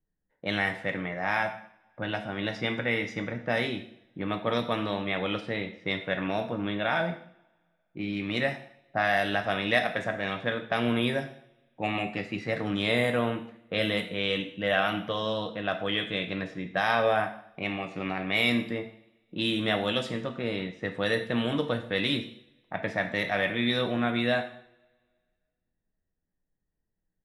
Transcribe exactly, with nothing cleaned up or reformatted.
En la enfermedad, pues la familia siempre, siempre está ahí. Yo me acuerdo cuando mi abuelo se, se enfermó, pues muy grave, y mira, o sea, la familia, a pesar de no ser tan unida, como que sí se reunieron, él, él- le daban todo el apoyo que, que necesitaba emocionalmente, y mi abuelo siento que se fue de este mundo pues feliz, a pesar de haber vivido una vida